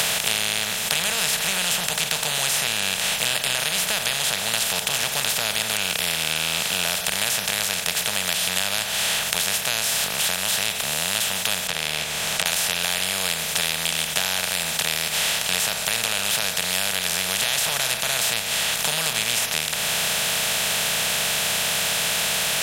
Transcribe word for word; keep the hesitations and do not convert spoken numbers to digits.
Primero descríbenos un poquito cómo es el... En la, en la revista vemos algunas fotos. Yo cuando estaba viendo el, el, las primeras entregas del texto me imaginaba pues estas, o sea, no sé, como un asunto entre carcelario, entre militar, entre les prendo la luz a determinada hora y les digo, ya es hora de pararse. ¿Cómo lo viviste?